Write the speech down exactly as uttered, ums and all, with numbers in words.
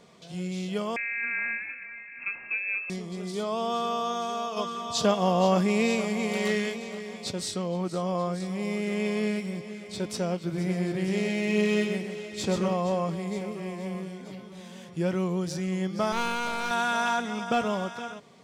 شاهی چه سودایی چه تقدیری چه راهی یه روزی من برات